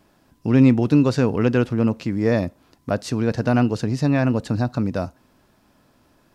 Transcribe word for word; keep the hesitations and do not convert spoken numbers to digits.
우리는 이 모든 것을 원래대로 돌려놓기 위해 마치 우리가 대단한 것을 희생해야 하는 것처럼 생각합니다.